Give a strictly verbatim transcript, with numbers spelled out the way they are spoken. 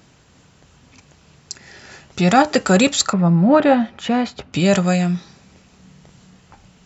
пираты карибского моря часть первая